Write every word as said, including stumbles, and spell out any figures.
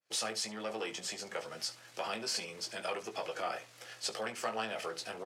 side senior level agencies and governments, behind the scenes and out of the public eye, supporting frontline efforts and